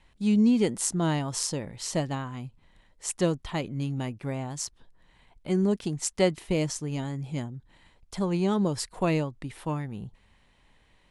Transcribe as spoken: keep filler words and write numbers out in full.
"You needn't smile, sir," said I, still tightening my grasp, and looking steadfastly on him till he almost quailed before me.